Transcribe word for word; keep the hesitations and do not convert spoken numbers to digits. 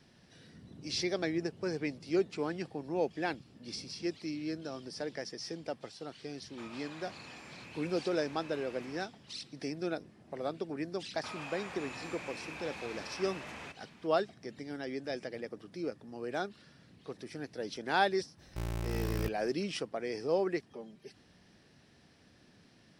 Y llegan a vivir después de veintiocho años con un nuevo plan, diecisiete viviendas donde cerca de sesenta personas quedan en su vivienda, cubriendo toda la demanda de la localidad y teniendo una, por lo tanto cubriendo casi un veinte a veinticinco por ciento de la población actual que tenga una vivienda de alta calidad constructiva. Como verán, construcciones tradicionales, eh, de ladrillo, paredes dobles, con